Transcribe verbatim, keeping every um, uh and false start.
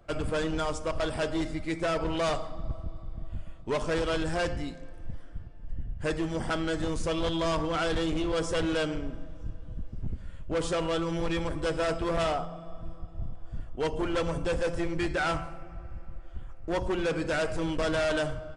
فإن أصدق الحديث كتاب الله وخير الهدي هدي محمد صلى الله عليه وسلم وشر الأمور محدثاتها وكل محدثة بدعة وكل بدعة ضلالة